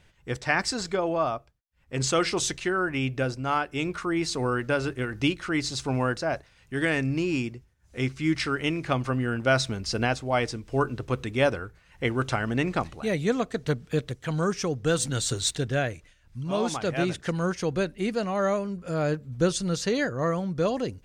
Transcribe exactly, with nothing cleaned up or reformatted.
If taxes go up and Social Security does not increase or it does or decreases from where it's at, you're going to need a future income from your investments, and that's why it's important to put together a retirement income plan. Yeah, you look at the at the commercial businesses today. Most oh of heavens. these commercial, but even our own uh, business here, our own building,